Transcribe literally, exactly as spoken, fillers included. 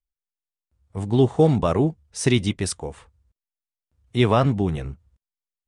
В глухом бару, среди песков. Иван Бунин.